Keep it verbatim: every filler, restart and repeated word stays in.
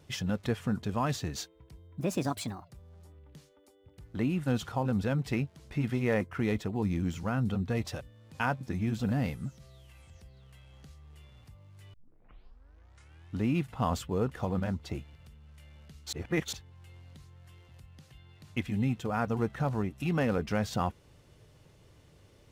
at different devices. This is optional. Leave those columns empty. P V A Creator will use random data. Add the username. Leave password column empty. Save it. If you need to add the recovery email address after